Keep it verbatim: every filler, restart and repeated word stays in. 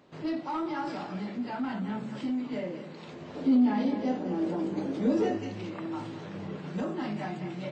그 방향이 진짜 많냐 힘들게 그냥 이때 그냥 요새 때문에 막 너무 많이 가는데